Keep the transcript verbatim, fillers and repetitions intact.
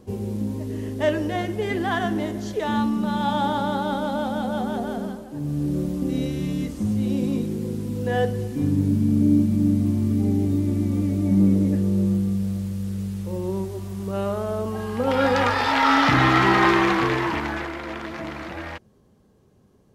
e nella me chiama dissi nati oh mamma